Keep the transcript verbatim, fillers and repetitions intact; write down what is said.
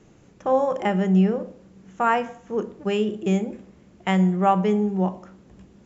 Toh Avenue five Footway Inn and Robin Walk